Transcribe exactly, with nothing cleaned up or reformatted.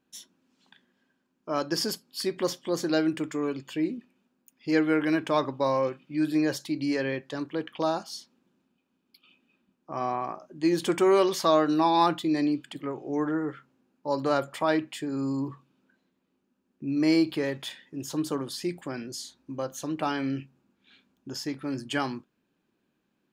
Uh, this is C plus plus eleven tutorial three. Here we're going to talk about using stdarray template class. Uh, these tutorials are not in any particular order, although I've tried to make it in some sort of sequence, but sometimes the sequence jump.